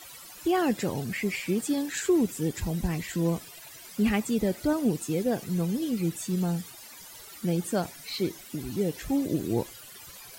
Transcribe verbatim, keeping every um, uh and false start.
第二种是时间数字崇拜说。你还记得端午节的农历日期吗？没错，是五月初五。